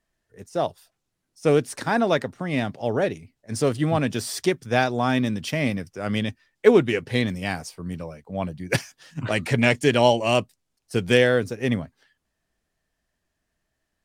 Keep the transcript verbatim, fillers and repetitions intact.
itself. So it's kind of like a preamp already. And so if you want to just skip that line in the chain, if I mean, it, it would be a pain in the ass for me to like want to do that, like connect it all up to there. And so anyway,